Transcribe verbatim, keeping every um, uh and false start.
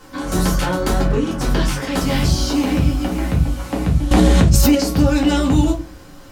Устала быть восходящей звездой наук.